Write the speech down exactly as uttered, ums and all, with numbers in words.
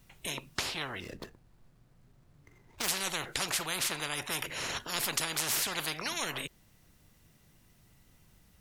a period. Here's another punctuation that I think oftentimes is sort of ignored.